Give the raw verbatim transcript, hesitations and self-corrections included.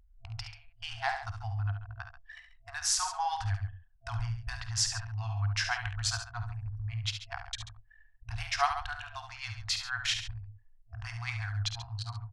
Indeed, he had the pull, and it so mauled him, though he bent his head low and tried to present nothing of the mangy cap to him, that he dropped under the lee of the tier of shipping, and they lay there until it was over.